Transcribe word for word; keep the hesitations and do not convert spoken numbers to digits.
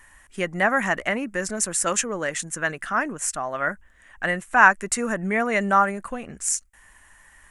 He had never had any business or social relations of any kind with Stolliver, and in fact the two had merely a nodding acquaintance.